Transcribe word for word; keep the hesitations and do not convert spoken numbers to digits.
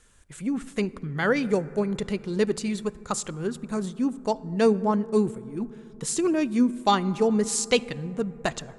If you think, Mary, you're going to take liberties with customers because you've got no one over you, the sooner you find you're mistaken, the better.